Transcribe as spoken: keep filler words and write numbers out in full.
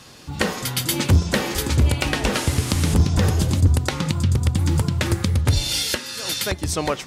Thank you so much